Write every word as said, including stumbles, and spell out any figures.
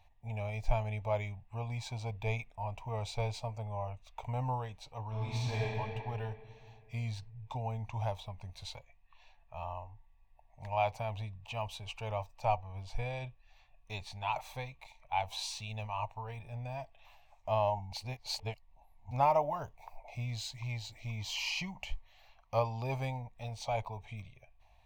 you know, anytime anybody releases a date on Twitter or says something or commemorates a release date on Twitter, he's going to have something to say. Um, a lot of times he jumps it straight off the top of his head. It's not fake. I've seen him operate in that. Um, it's, it's not a work. He's he's he's shoot a living encyclopedia.